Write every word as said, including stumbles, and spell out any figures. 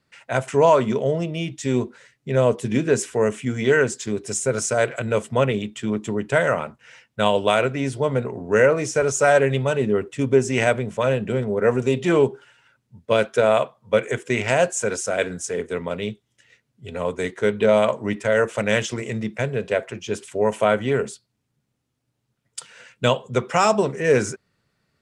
After all, you only need to, you know, to do this for a few years to, to set aside enough money to, to retire on. Now, a lot of these women rarely set aside any money. They're too busy having fun and doing whatever they do. But uh, but if they had set aside and saved their money, you know, they could uh, retire financially independent after just four or five years. Now, the problem is